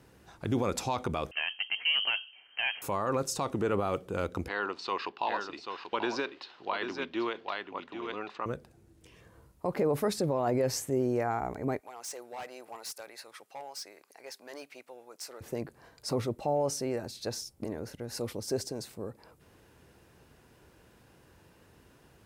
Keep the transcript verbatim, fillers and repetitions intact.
I do want to talk about far. Let's talk a bit about uh, comparative social policy. Comparative social what policy. is it? Why do we do it? Why do we, do we learn from it? Okay, well, first of all, I guess the, uh, you might want to say, why do you want to study social policy? I guess many people would sort of think social policy, that's just, you know, sort of social assistance for